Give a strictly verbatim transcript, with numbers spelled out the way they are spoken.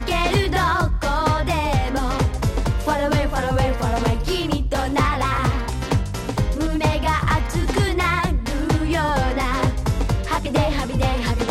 けるどこでも Far away, far away, far away 君となら胸が熱くなるような Happy day, happy day, happy day